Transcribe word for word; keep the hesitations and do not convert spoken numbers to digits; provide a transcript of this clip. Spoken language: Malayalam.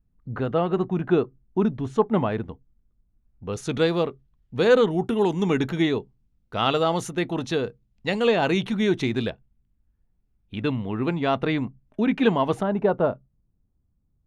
ഗതാഗതക്കുരുക്ക് ഒരു ദുസ്വപ്നമായിരുന്നു. ബസ് ഡ്രൈവർ വേറെ റൂട്ടുകളൊന്നും എടുക്കുകയോ കാലതാമസത്തെക്കുറിച്ച് ഞങ്ങളെ അറിയിക്കുകയോ ചെയ്തില്ല. ഇത് മുഴുവൻ യാത്രയും ഒരിക്കലും അവസാനിക്കാത്ത